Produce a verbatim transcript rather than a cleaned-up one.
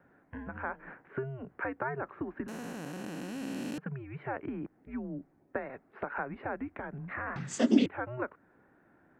นะคะซึ่งภายใต้หลักสูตรศิลป์จะมีวิชาเอกอยู่แปดสาขาวิชาด้วยกันมีทั้งหลัก